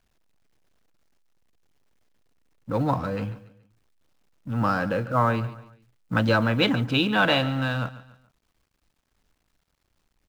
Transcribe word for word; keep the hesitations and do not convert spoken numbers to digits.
Đúng rồi, nhưng mà để coi, mà giờ mày biết thằng Chí nó đang ờ,